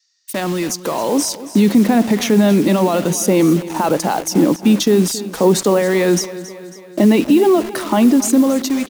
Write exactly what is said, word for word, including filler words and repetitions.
family is gulls. You can kind of picture them in a lot of the same habitats, you know, beaches, coastal areas, and they even look kind of similar to each